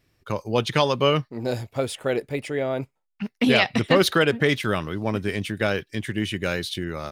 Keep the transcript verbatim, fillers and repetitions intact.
what'd you call it, Bo? Post-credit Patreon. Yeah, yeah. The post-credit Patreon. We wanted to intro guy, introduce you guys to uh,